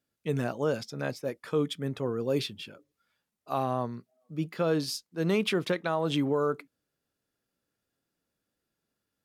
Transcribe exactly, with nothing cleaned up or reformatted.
in that list, and that's that coach-mentor relationship. Um, because the nature of technology work